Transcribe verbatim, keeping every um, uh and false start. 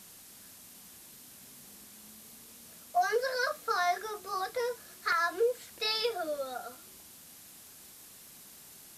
Unsere Vollgebote haben Stehhöhe.